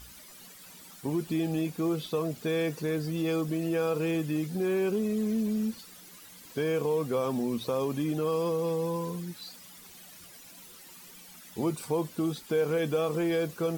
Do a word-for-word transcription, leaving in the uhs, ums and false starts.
ut in mico sancte ecclesiae ubilia redigneris, te rogamus audi nos. Ut fructus terre dari et con